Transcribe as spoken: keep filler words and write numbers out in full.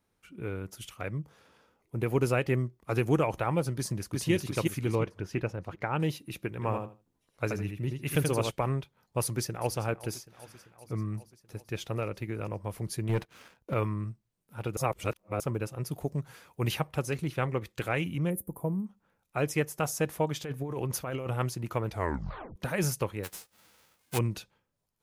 äh, zu schreiben. Und der wurde seitdem, also er wurde auch damals ein bisschen diskutiert. Ich glaube, viele Leute interessiert das einfach gar nicht. Ich bin immer, weiß ich nicht, ich, ich finde sowas spannend, was so ein bisschen außerhalb des, ähm, des der Standardartikel da nochmal funktioniert. Ähm, hatte das abgeschaltet, mir das anzugucken. Und ich habe tatsächlich, wir haben, glaube ich, drei E-Mails bekommen, als jetzt das Set vorgestellt wurde und zwei Leute haben es in die Kommentare. Da ist es doch jetzt. Und